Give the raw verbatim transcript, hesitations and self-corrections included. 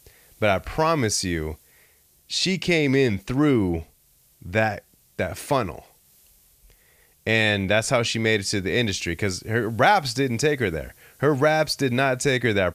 But I promise you, she came in through that that funnel. And that's how she made it to the industry, because her raps didn't take her there. Her raps did not take her there. I